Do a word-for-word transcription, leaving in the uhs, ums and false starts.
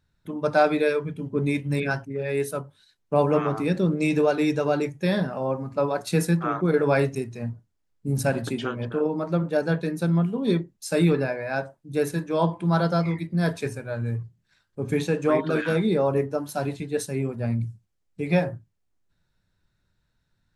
तुम बता भी रहे हो कि तुमको नींद नहीं आती है, ये सब प्रॉब्लम होती हाँ है, तो नींद वाली दवा लिखते हैं और मतलब अच्छे से हाँ। तुमको एडवाइस देते हैं इन सारी अच्छा चीजों में। अच्छा। तो मतलब ज्यादा टेंशन मत लो, ये सही हो जाएगा यार। जैसे जॉब तुम्हारा था तो कितने अच्छे से रह रहे, तो फिर से वही जॉब तो लग यार। जाएगी और एकदम सारी चीजें सही हो जाएंगी। ठीक है।